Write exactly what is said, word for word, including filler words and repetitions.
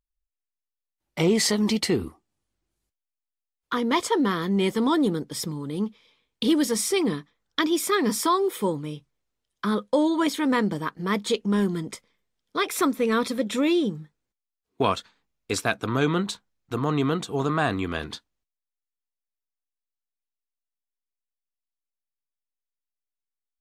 A seventy-two. I met a man near the monument this morning. He was a singer and he sang a song for me. I'll always remember that magic moment, like something out of a dream. What? Is that the moment, the monument or the man you meant?